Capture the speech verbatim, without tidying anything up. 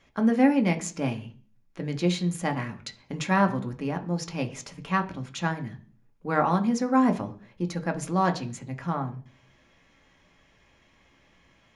On the very next day, the magician set out and travelled with the utmost haste to the capital of China, where on his arrival he took up his lodgings in a khan.